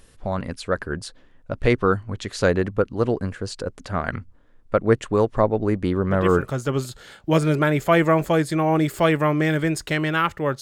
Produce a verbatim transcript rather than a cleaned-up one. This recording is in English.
upon its records, a paper which excited but little interest at the time, but which will probably be remembered because there was wasn't as many five round fights. You know, only five round main events came in afterwards.